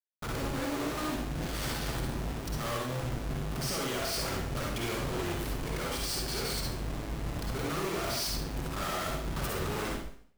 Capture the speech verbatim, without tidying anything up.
Um, so yes, I, I do not believe the ghosts exist. But nonetheless, uh,